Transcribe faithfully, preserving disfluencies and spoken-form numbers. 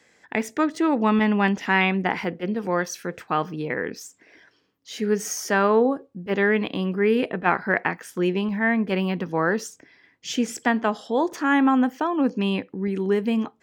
I spoke to a woman one time that had been divorced for twelve years. She was so bitter and angry about her ex leaving her and getting a divorce. She spent the whole time on the phone with me reliving